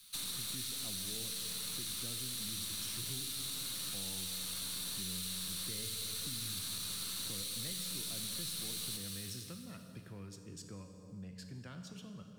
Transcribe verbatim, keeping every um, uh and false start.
It is a war that doesn't use the trope of, you know, the death theme for Mexico. And this Watch of Hermes has done that because it's got Mexican dancers on it.